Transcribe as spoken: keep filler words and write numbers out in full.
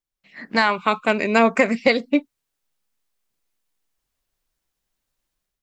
نعم حقا إنه كذلك.